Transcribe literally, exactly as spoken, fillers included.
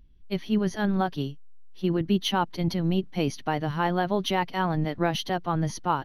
If he was unlucky, he would be chopped into meat paste by the high-level Jack Allen that rushed up on the spot.